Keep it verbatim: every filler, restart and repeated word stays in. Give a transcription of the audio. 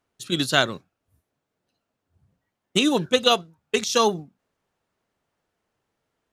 Undisputed title. He would pick up Big Show